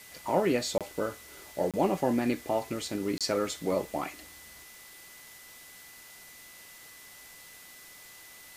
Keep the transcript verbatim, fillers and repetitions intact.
R E S Software, or one of our many partners and resellers worldwide.